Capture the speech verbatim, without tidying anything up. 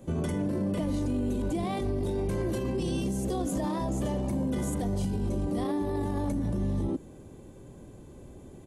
Každý den místo zázraků stačí nám.